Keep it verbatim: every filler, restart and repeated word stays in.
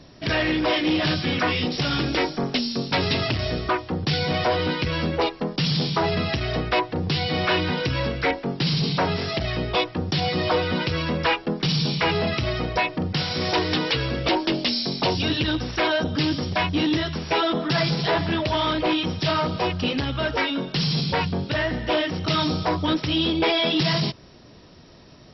Very many aspirations. You look so good, you look so bright, everyone is talking about you. Birthdays come once in a year.